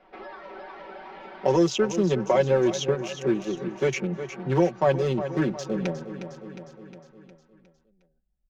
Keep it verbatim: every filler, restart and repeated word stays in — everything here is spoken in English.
Although searching in binary search trees is efficient, you won't find any creeks in there.